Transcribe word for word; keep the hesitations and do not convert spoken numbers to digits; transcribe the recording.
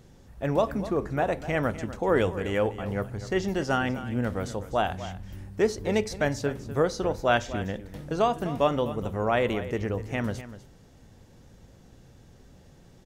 And welcome to a Cometa camera tutorial video on your Precision Design Universal Flash. This inexpensive, versatile flash unit is often bundled with a variety of digital cameras.